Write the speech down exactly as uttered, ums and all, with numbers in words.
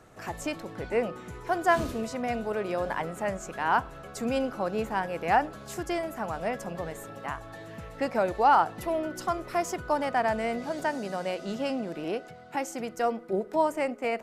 가치 토크 등 현장 중심의 행보를 이어온 안산시가 주민 건의 사항에 대한 추진 상황을 점검했습니다. 그 결과 총 천팔십 건에 달하는 현장 민원의 이행률이 팔십이 점 오 퍼센트에